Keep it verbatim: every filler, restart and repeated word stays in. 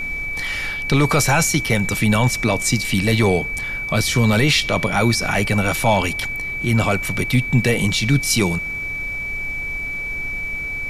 Der Lukas Hässig kennt den Finanzplatz seit vielen Jahren. Als Journalist, aber auch aus eigener Erfahrung. Innerhalb von bedeutenden Institutionen.